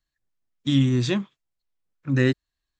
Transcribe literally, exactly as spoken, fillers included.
Y sí, de hecho.